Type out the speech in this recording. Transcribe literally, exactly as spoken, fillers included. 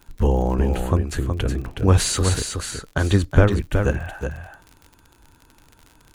Born in Funtington, West Sussex, and is buried there.